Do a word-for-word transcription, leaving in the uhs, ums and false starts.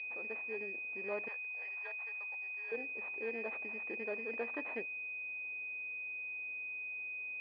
Und deswegen die Leute in die Selbsthilfegruppen gehen, ist eben, dass die sich gegenseitig unterstützen.